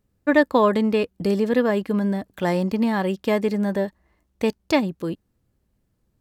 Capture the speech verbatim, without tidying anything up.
ഞങ്ങളുടെ കോഡിൻറെ ഡെലിവറി വൈകുമെന്ന് ക്ലയൻറിനെ അറിയിക്കാതിരുന്നത് തെറ്റായിപ്പോയി.